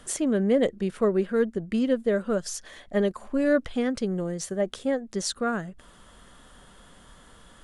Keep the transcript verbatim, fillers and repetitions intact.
seemed a minute before we heard the beat of their hoofs and a queer panting noise that I can't describe.